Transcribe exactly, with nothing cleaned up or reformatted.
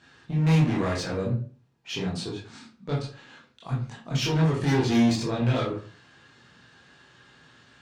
"You may be right, Helen," she answered, "but I, I shall never feel at ease till I know."